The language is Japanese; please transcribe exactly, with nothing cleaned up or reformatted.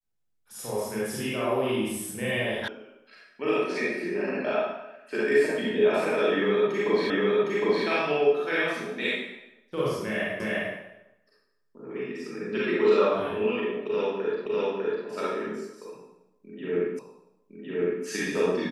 そうですね。釣りが多いですね。まあ、でも確かに釣りはなんか、そうやってさっきみたいに朝から夕方、結構時間、結構時間もかかりますもんね。そうですね。ね。まあ、でもいいですよね。じゃあ結構じゃあ、はい。物にもこだわったりとか、こだわったりとかされてるんですか、その、いわゆる、いわゆる釣り竿という